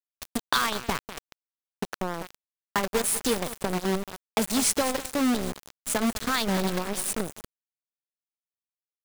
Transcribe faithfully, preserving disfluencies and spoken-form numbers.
I back, girl. I will steal it from you, as you stole it from me, some time when you are asleep.